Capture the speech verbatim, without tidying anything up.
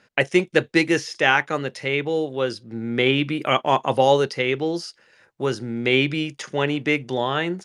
I think the biggest stack on the table was maybe o o of all the tables, was maybe twenty big blinds.